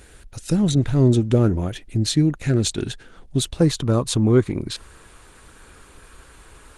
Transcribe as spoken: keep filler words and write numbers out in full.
A thousand pounds of dynamite in sealed canisters was placed about some workings.